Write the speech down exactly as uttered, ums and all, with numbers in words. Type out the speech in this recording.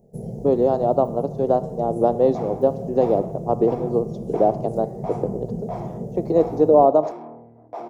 Böyle yani adamlara söylersin yani ben mezun olacağım size geldim haberiniz olsun böyle erkenden kapatabilirsin. Çünkü neticede o adam